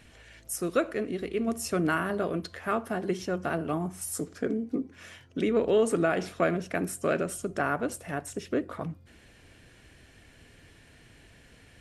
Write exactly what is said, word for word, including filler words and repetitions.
zurück in ihre emotionale und körperliche Balance zu finden. Liebe Ursula, ich freue mich ganz doll, dass du da bist. Herzlich willkommen.